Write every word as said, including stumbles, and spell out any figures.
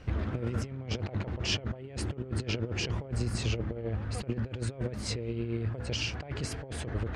Widzimy, że taka potrzeba jest u ludzi, żeby przychodzić, żeby solidaryzować się i chociaż w taki sposób